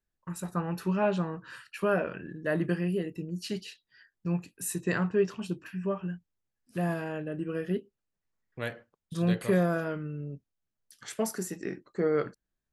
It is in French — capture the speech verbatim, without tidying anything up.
un certain entourage, un tu vois, heu, la librairie, elle était mythique. Donc c'était un peu étrange de plus voir la la la librairie. Ouais, je suis Donc d'accord. hem, je pense que c'était que